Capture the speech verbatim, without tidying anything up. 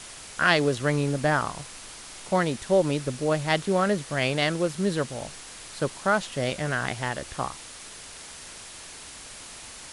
I was ringing the bell. Corny told me the boy had you on his brain and was miserable, so Crossjay and I had a talk.